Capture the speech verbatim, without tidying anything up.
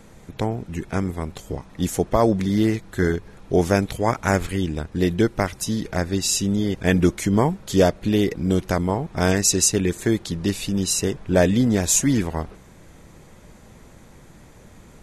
temps du M vingt-trois. Il ne faut pas oublier que au vingt-trois avril, les deux parties avaient signé un document qui appelait notamment à un cessez-le-feu qui définissait la ligne à suivre